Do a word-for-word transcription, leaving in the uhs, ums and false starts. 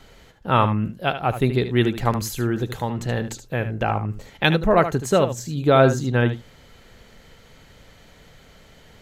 Um, I, I think it really comes through the content and um, and the product itself. So you guys, you know,